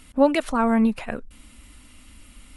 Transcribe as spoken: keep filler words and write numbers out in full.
It won't get flour on your coat.